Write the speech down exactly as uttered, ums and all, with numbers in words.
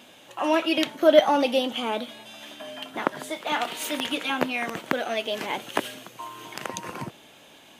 I want you to put it on the gamepad. Now sit down, sit, get down here and put it on the gamepad.